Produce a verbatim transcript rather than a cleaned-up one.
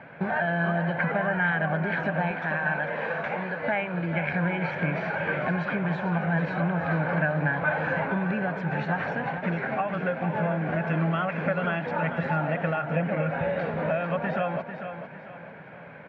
Uh, de Kapellenaren wat dichterbij te halen om de pijn die er geweest is, en misschien bij sommige mensen nog door corona, om die wat te verzachten. Ik vind het altijd leuk om gewoon met de normale Kapellenaar in gesprek te gaan, lekker laagdrempelig. Uh, wat is er al? Wat is er al?